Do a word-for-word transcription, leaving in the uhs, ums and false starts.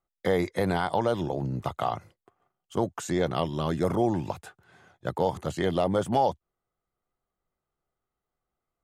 ei enää ole luntakaan. Suksien alla on jo rullat, ja kohta siellä on myös moottori.